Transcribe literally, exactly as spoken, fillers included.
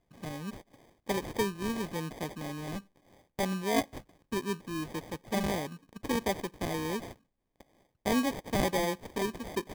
names, but it still uses in Tasmania, and what it would use if occurred. The key factor play is, in this tornado, three to six